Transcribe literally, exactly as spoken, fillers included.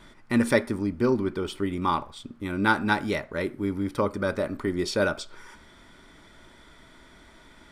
and effectively build with those three D models. You know, not not yet, right? We've, we've talked about that in previous setups.